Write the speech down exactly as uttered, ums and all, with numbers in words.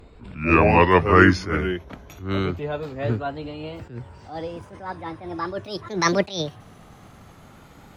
ये हमारा भैंस है। भैंस बांधी गई है। और इसको तो आप जानते हैं बाम्बू ट्री। Bamboo tree